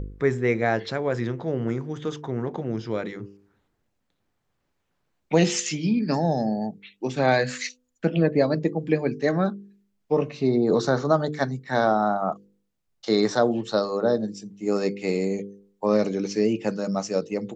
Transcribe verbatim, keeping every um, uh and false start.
pues de gacha o así son como muy injustos con uno como usuario. Pues sí, no, o sea, es relativamente complejo el tema porque, o sea, es una mecánica que es abusadora en el sentido de que, joder, yo le estoy dedicando demasiado tiempo